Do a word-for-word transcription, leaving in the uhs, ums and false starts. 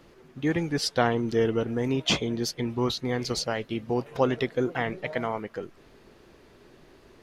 During this time there were many changes in Bosnian society, both political and economical.